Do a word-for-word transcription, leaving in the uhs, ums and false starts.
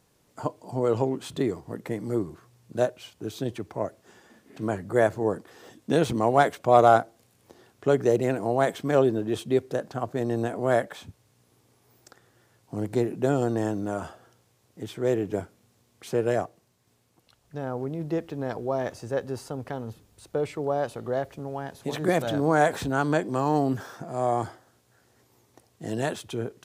Well, hold it still where it can't move. That's the essential part to make a graph work. This is my wax pot. I plug that in at my wax melting and I just dip that top end in that wax. When I get it done, and uh, it's ready to set out. Now, when you dipped in that wax, is that just some kind of special wax or grafting wax? What it's grafting wax, and I make my own, uh, and that's to